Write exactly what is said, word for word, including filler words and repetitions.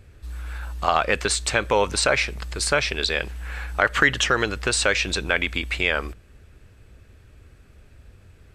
uh, at this tempo of the session that the session is in. I've predetermined that this session's at ninety B P M.